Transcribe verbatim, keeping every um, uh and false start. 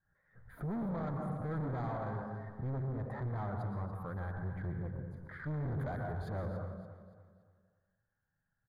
Three months, thirty dollars, you're looking at ten dollars a month for an acne treatment. It's extremely effective. So